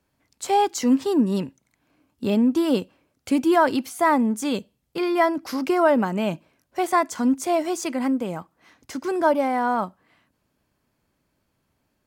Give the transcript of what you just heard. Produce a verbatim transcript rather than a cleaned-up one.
최중희님, 옌디 드디어 입사한 지 일 년 구 개월 만에 회사 전체 회식을 한대요. 두근거려요.